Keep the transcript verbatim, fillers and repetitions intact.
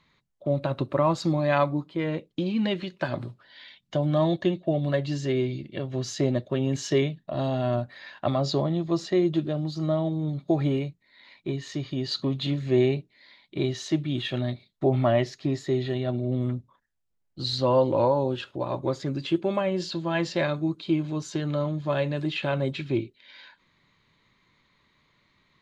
Contato próximo é algo que é inevitável. Então não tem como, né, dizer eh, você, né, conhecer a Amazônia e você, digamos, não correr esse risco de ver esse bicho, né. Por mais que seja em algum zoológico, algo assim do tipo, mas vai ser algo que você não vai, né, deixar, né, de ver.